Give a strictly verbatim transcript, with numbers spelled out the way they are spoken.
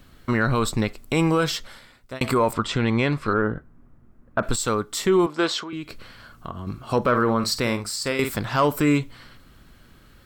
I'm your host, Nick English. Thank you all for tuning in for episode two of this week. Um, hope everyone's staying safe and healthy.